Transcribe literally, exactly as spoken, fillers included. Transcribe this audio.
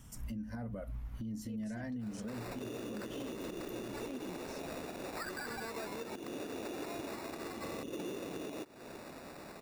en Harvard y enseñará en el Redfield College.